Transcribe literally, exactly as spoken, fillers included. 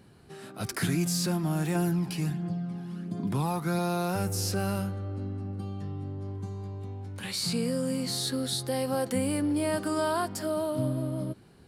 Открыть самарянке Бога Отца. Просил Иисус, дай воды мне глоток.